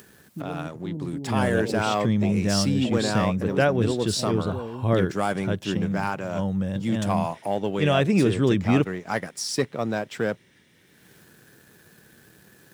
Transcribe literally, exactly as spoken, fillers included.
Uh, we blew tires yeah, out. Streaming the A C down, went out. Saying, but that was just it was a heart driving through Nevada, moment. Utah, and, all the way. You know, I think it was really beautiful. I got sick on that trip.